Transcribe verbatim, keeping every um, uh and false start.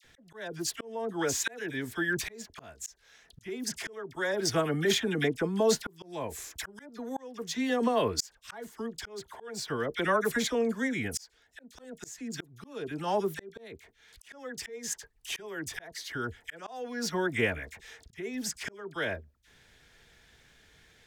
bread that's no longer a sedative for your taste buds. Dave's Killer Bread is on a mission to make the most of the loaf, to rid the world of G M Os, high fructose corn syrup, and artificial ingredients, and plant the seeds of good in all that they bake. Killer taste, killer texture, and always organic. Dave's Killer Bread.